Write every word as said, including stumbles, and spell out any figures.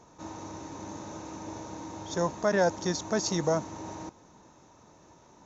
Все в порядке, спасибо.